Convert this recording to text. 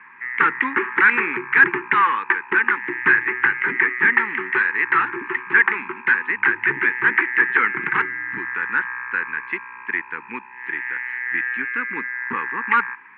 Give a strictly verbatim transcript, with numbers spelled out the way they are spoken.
ततु तंगताग तणम तरि ततक जणम तरिता जडुम तरि ततिप तकिट जण अद्भुत नर्तन चित्रित मुद्रित विद्युत मुद्भव मद